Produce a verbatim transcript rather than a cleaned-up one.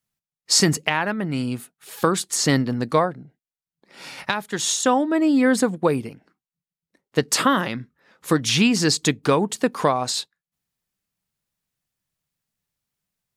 since Adam and Eve first sinned in the garden. After so many years of waiting, the time for Jesus to go to the cross